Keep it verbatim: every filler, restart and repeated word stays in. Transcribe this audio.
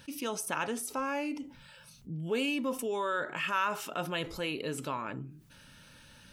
I feel satisfied way before half of my plate is gone.